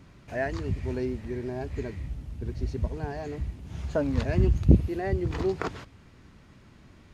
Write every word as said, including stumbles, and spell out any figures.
Ayan yung kulay green na yan, pinag, pinagsisibak na, ayan o. Saan yun? Ayan yung puti na yan, yung blue.